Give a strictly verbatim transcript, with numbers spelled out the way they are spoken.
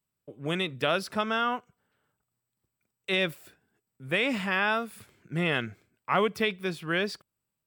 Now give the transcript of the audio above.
when it does come out, if they have, man, I would take this risk